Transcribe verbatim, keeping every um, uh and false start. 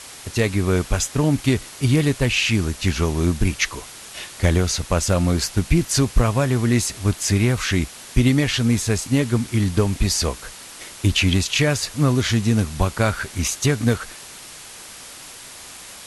Натягивая по стромке, еле тащила тяжелую бричку. Колеса по самую ступицу проваливались в отсыревший, перемешанный со снегом и льдом песок. И через час на лошадиных боках и стегнах